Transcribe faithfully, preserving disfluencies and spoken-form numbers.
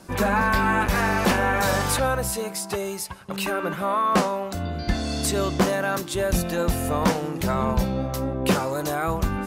twenty-six days, I'm coming home. Till then I'm just a phone call, calling out